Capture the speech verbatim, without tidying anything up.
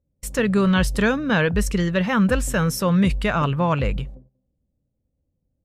Minister Gunnar Strömmer beskriver händelsen som mycket allvarlig.